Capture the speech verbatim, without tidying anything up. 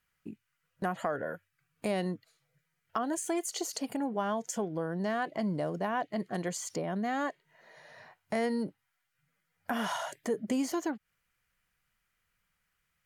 not harder. And honestly, it's just taken a while to learn that and know that and understand that. And uh, th- these are the